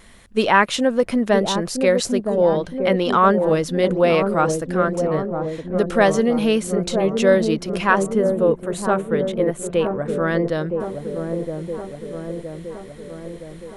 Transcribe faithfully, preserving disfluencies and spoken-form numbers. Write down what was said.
The action of the convention scarcely cooled, and the envoys midway across the continent. The president hastened to New Jersey to cast his vote for suffrage in a state referendum.